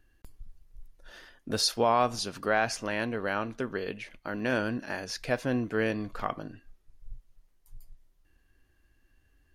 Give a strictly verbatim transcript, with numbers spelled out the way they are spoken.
The swaths of grassland around the ridge are known as Cefn Bryn Common.